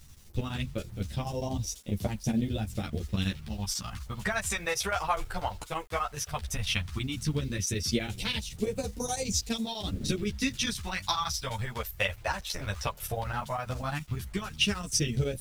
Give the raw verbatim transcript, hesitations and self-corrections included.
play, but for Carlos, in fact, our new left back will play it also. But we're going to sim this. We're at home. Come on, don't go out this competition. We need to win this this year. Cash with a brace. Come on. So we did just play Arsenal, who were fifth. Actually in the top four now, by the way. We've got Chelsea, who are